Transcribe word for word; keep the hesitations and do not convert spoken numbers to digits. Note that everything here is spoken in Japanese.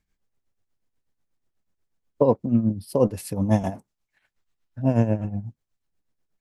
そう、うん、そうですよね。ええ、